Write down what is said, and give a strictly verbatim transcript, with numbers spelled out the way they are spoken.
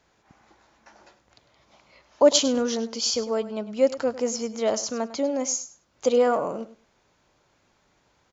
Очень нужен ты сегодня, бьет как из ведра, смотрю на стрел...